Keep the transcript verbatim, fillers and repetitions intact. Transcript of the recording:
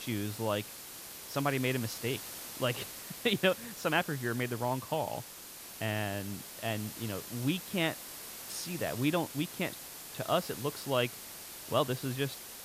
issues like somebody made a mistake, like you know, some app reviewer made the wrong call, and and you know, we can't see that. We don't. We can't. To us, it looks like, well, this is just